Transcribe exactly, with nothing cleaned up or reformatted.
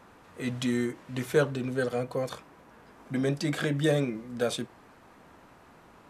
et de, de faire de nouvelles rencontres, de m'intégrer bien dans ce